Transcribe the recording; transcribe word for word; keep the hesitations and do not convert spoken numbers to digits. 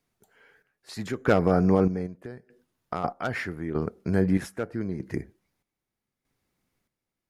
Si giocava annualmente a Asheville negli Stati Uniti.